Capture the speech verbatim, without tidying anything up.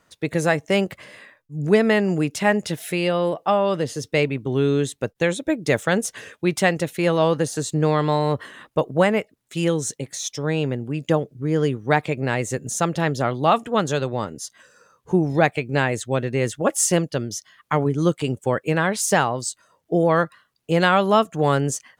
because I think women, we tend to feel, oh, this is baby blues, but there's a big difference. We tend to feel, oh, this is normal. But when it feels extreme and we don't really recognize it, and sometimes our loved ones are the ones who recognize what it is, what symptoms are we looking for in ourselves or in our loved ones